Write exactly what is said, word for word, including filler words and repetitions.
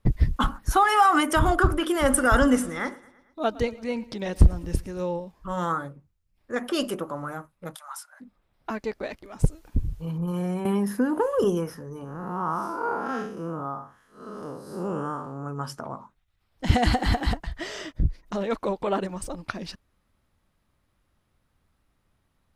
あ、それはめっちゃ本格的なやつがあるんですね。まあ、で電気のやつなんですけど、はい。じゃあケーキとかもや焼きます？あ、結構焼きます。ええ、すごいですね。あーうわ、うわ、思いましたわ。あの、よく怒られます、あの会社。